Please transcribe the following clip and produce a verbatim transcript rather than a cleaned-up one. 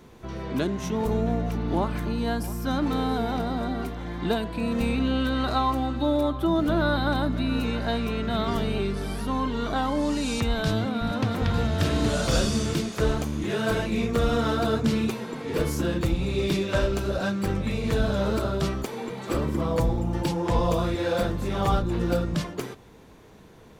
ننشر وحي السماء لكن الأرض تنادي أين عز الأولياء. أنت يا إمامي يا سليل الأنبياء ترفع الرايات عدلا